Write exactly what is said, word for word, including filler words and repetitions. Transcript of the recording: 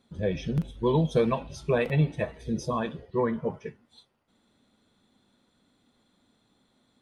Presentations will also not display any text inside drawing objects.